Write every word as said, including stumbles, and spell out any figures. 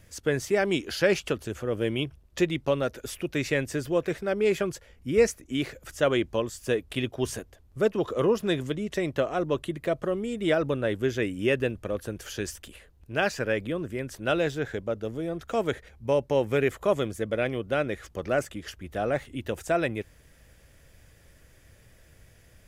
Z pensjami sześciocyfrowymi, czyli ponad sto tysięcy złotych na miesiąc, jest ich w całej Polsce kilkuset. Według różnych wyliczeń to albo kilka promili, albo najwyżej jeden procent wszystkich. Nasz region więc należy chyba do wyjątkowych, bo po wyrywkowym zebraniu danych w podlaskich szpitalach i to wcale nie